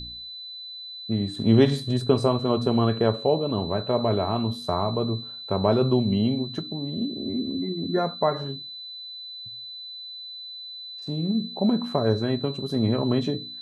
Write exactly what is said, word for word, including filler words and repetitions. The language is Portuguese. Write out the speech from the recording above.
Isso. Em vez de descansar no final de semana, que é a folga, não. Vai trabalhar no sábado, trabalha domingo, tipo, e, e a parte. Sim, como é que faz, né? Então, tipo assim, realmente.